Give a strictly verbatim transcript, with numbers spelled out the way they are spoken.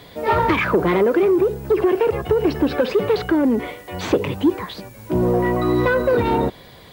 Para jugar a lo grande y guardar todas tus cositas con secretitos.